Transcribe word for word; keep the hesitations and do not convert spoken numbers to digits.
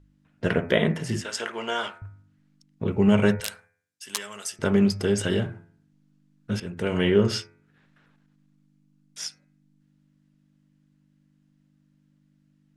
De repente, si se hace alguna, alguna reta, si le llaman así también ustedes allá, así entre amigos.